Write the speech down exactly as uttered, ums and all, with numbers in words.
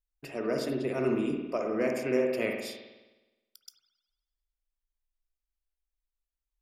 harassing the enemy by irregular attacks.